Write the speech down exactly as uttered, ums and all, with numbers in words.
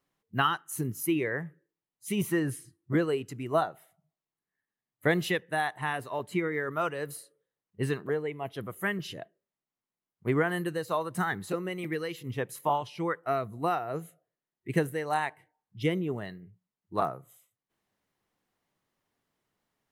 not sincere, ceases really to be love. Friendship that has ulterior motives isn't really much of a friendship. We run into this all the time. So many relationships fall short of love because they lack genuine love.